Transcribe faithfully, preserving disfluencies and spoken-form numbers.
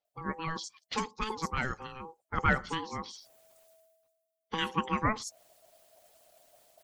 there was two things about him, about Jesus. Do you think it was?